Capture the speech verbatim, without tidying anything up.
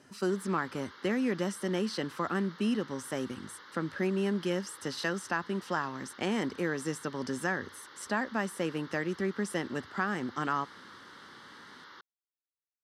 Foods Market. They're your destination for unbeatable savings. From premium gifts to show-stopping flowers and irresistible desserts. Start by saving thirty-three percent with Prime on all